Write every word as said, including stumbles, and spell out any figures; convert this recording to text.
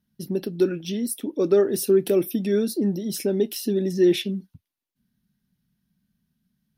his methodologies to other historical figures in the Islamic civilization.